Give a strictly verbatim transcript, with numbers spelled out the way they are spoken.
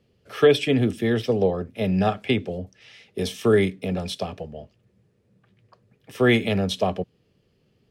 A Christian who fears the Lord and not people is free and unstoppable. Free and unstoppable.